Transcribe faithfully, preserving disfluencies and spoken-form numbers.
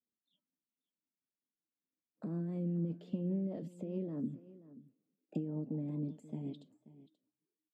"I'm the king of Salem," the old man had said.